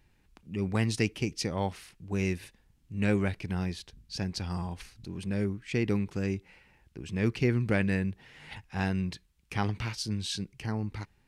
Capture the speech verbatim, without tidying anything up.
you know, Wednesday kicked it off with no recognised centre half. There was no Shea Dunkley, there was no Kieran Brennan, and Callum Patterson. Callum Patterson